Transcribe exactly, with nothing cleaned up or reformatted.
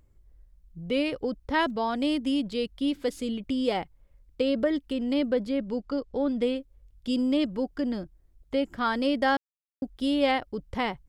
दे उत्थै बौह्ने दी जेह्की फैसिलिटी ऐ टेबल किन्ने बजे बुक होंदे किन्ने बुक न ते खाने दा केह् ऐ उत्थै